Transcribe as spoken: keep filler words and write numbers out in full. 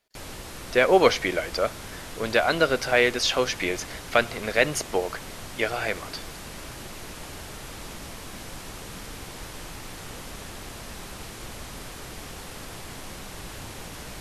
Der Oberspielleiter und der andere Teil des Schauspiels fanden in Rendsburg ihre Heimat.